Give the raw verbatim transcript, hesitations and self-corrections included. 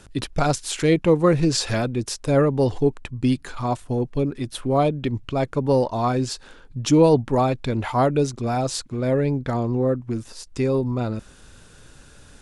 It passed straight over his head, its terrible hooked beak half open, its wide, implacable eyes, jewel-bright and hard as glass, glaring downward with still menace.